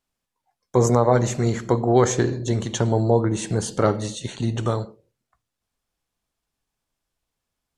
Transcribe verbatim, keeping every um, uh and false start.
"Poznawaliśmy ich po głosie, dzięki czemu mogliśmy sprawdzić ich liczbę."